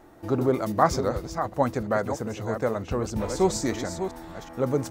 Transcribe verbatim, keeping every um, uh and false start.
Goodwill Ambassador appointed by the St. Lucia Hotel and Tourism Association.